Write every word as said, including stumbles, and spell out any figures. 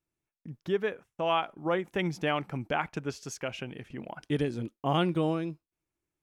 give it thought, write things down, come back to this discussion if you want. It is an ongoing